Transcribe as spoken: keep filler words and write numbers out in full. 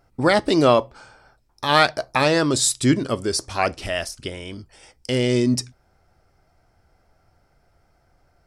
Wrapping up, I I am a student of this podcast game, and